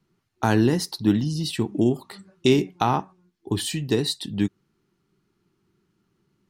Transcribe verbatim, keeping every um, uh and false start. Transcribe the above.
À l'est de Lizy-sur-Ourcq et à au sud-est de